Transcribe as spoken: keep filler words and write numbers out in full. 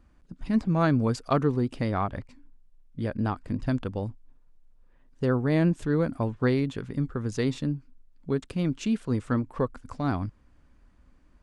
The pantomime was utterly chaotic, yet not contemptible. There ran through it a rage of improvisation, which came chiefly from Crook the Clown.